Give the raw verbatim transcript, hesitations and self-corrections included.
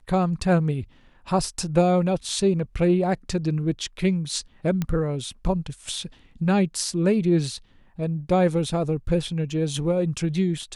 Come, tell me, hast thou not seen a play acted in which kings, emperors, pontiffs, knights, ladies, and divers other personages were introduced,